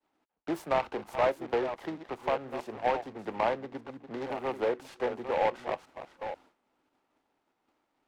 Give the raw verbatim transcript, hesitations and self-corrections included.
Bis nach dem Zweiten Weltkrieg befanden sich im heutigen Gemeindegebiet mehrere selbstständige Ortschaften.